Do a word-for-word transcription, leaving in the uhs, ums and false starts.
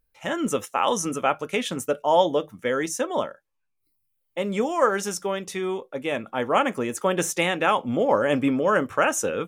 tens of thousands of applications that all look very similar. And yours is going to, again, ironically, it's going to stand out more and be more impressive